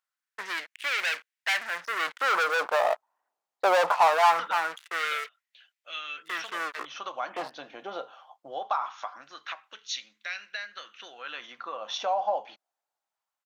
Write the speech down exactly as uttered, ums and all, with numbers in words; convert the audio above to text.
自己住的单纯自己住的这个这个考量上去。呃，你说的你说的完全是正确，就是我把房子它不仅单单的作为了一个消耗品，